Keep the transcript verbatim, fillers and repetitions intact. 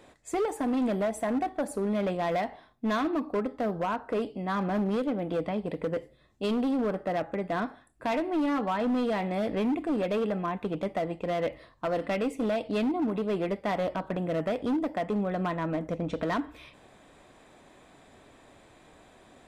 சில சமயங்கள்ல சந்தர்ப்ப சூழ்நிலையால நாம கொடுத்த வாக்கை நாம மீற வேண்டியதா இருக்குது. எங்கேயும் ஒருத்தர் அப்படிதான் கடுமையா வாய்மையான்னு ரெண்டுக்கும் இடையில மாட்டிக்கிட்டு தவிக்கிறாரு. அவர் கடைசியில என்ன முடிவை எடுத்தாரு அப்படிங்கறத இந்த கதை மூலமா நாம தெரிஞ்சுக்கலாம்.